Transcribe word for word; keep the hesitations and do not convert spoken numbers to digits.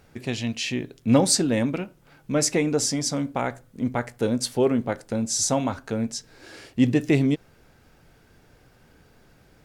que a gente não se lembra, mas que ainda assim são impactantes, foram impactantes, são marcantes e determinam